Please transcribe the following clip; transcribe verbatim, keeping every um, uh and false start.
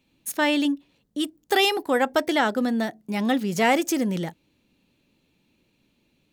Tax filing ഇത്രയും കുഴപ്പത്തിലാകുമെന്ന് ഞങ്ങൾ വിചാരിച്ചിരുന്നില്ല!